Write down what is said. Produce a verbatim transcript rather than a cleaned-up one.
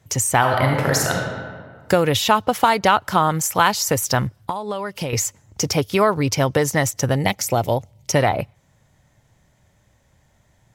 to sell in person. Go to shopify.com slash system, all lowercase, to take your retail business to the next level today.